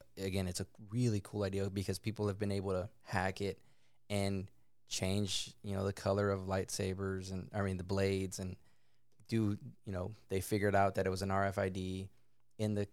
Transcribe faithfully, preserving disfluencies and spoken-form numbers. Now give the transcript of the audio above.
again, it's a really cool idea because people have been able to hack it and change, you know, the color of lightsabers and, I mean, the blades and do, you know, they figured out that it was an R F I D in the